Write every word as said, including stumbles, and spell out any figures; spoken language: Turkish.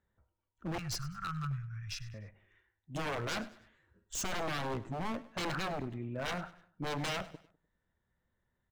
Ama insanlar anlamıyor böyle şeyleri. Diyorlar. Soru mahiyetinde elhamdülillah Mevla